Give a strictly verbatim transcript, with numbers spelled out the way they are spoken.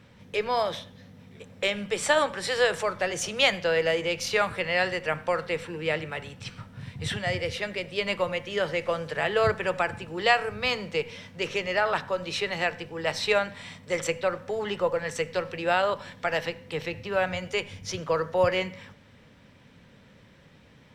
hemos empezado un proceso de fortalecimiento de la Dirección General de Transporte Fluvial y Marítimo. Es una dirección que tiene cometidos de contralor, pero particularmente de generar las condiciones de articulación del sector público con el sector privado para que efectivamente se incorporen